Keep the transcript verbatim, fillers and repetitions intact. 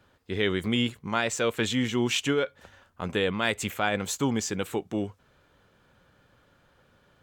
You're here with me, myself as usual, Stuart. I'm the mighty fan. I'm still missing the football.